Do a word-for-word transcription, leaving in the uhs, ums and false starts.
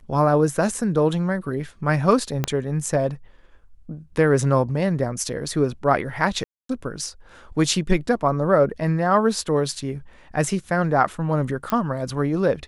While I was thus indulging my grief, my host entered and said, "There is an old man downstairs who has brought your hatchet and slippers, which he picked up on the road and now restores to you, as he found out from one of your comrades where you lived.